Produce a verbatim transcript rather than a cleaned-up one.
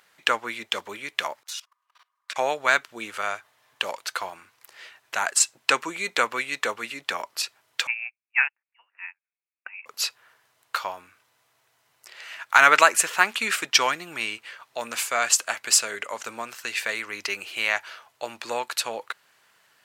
w w dot tor web weaver dot com. That's w w w dot tor web weaver dot com. And I would like to thank you for joining me on the first episode of the monthly Fae reading here on Blog Talk.